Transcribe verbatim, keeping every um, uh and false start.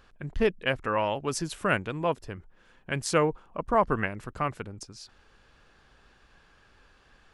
And Pitt, after all, was his friend and loved him, and so a proper man for confidences.